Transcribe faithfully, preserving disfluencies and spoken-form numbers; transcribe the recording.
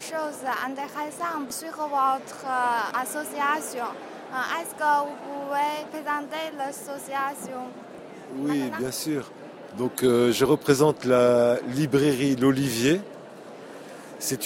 Choses intéressantes sur votre association. Est-ce que vous pouvez présenter l'association? Oui, maintenant? Bien sûr. Donc, euh, je représente la librairie L'Olivier. C'est